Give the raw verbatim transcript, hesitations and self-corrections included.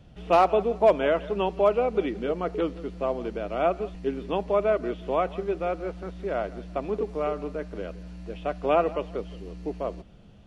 Sábado o comércio não pode abrir, mesmo aqueles que estavam liberados, eles não podem abrir, só atividades essenciais. Isso está muito claro no decreto. Deixar claro para as pessoas, por favor.